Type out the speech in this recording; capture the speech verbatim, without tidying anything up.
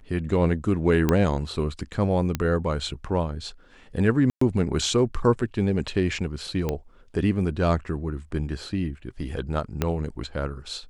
He had gone a good way round so as to come on the bear by surprise, and every movement was so perfect an imitation of a seal that even the doctor would have been deceived if he had not known it was Hatteras.